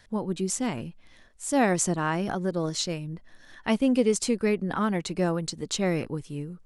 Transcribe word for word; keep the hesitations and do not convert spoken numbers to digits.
"What would you say?" "Sir," said I, a little ashamed, "I think it is too great an honor to go into the chariot with you.